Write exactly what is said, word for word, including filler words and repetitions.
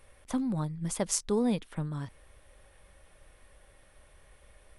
Someone must have stolen it from us.